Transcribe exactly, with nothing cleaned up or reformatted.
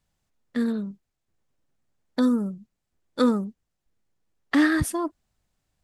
うん、うん、うん。ああ、そう。